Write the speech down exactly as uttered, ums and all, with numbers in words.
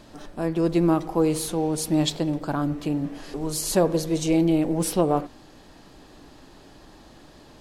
ljudima koji su smješteni u karantin uz sve obezbeđenje uslova.